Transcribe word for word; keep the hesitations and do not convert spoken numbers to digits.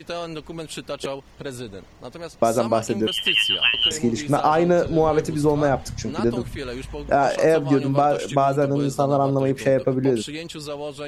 Ten dokument przytaczał prezydent. Natomiast bazen bahsediyorum. Gelişme aynı muhabbeti biz onunla yaptık çünkü dedim. Ya, eğer diyordum bazen insanlar anlamayıp şey yapabiliyoruz.